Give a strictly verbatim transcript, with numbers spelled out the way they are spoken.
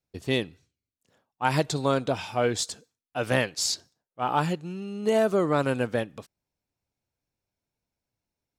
within. I had to learn to host events. Right? I had never run an event before.